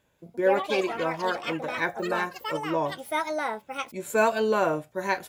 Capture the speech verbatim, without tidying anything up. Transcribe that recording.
barricaded your heart in the aftermath of loss. You fell in love, perhaps. You fell in love, perhaps